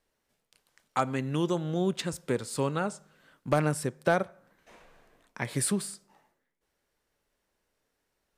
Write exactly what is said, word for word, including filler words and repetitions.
a menudo muchas personas van a aceptar a Jesús.